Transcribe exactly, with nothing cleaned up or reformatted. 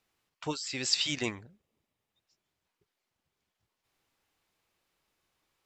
positives Feeling.